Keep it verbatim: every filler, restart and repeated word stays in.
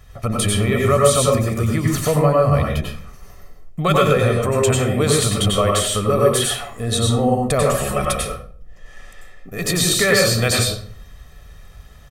happened to me have rubbed something of the youth from my mind. Whether they have brought any wisdom to light below it is a more doubtful matter. It is scarcely necessary.